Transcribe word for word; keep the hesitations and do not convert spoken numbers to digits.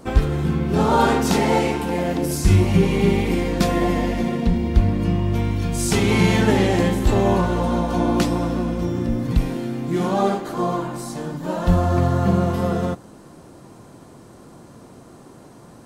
Lord, take and seal it, seal it for your course of love.